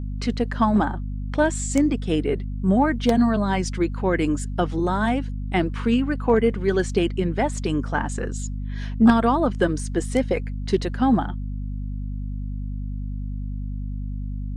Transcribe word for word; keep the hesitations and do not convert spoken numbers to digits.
to Tacoma, plus syndicated, more generalized recordings of live and pre-recorded real estate investing classes, not all of them specific to Tacoma.